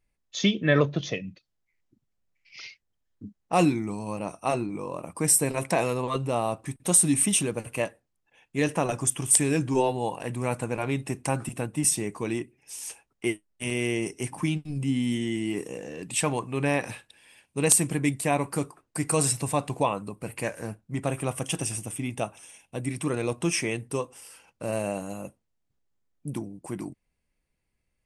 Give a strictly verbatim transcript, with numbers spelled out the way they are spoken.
Sì, nell'Ottocento. Allora, allora, questa in realtà è una domanda piuttosto difficile perché in realtà la costruzione del Duomo è durata veramente tanti tanti secoli e, e- e quindi eh, diciamo non è, non è sempre ben chiaro co- che cosa è stato fatto quando, perché eh, mi pare che la facciata sia stata finita addirittura nell'Ottocento. eh, dunque, dunque.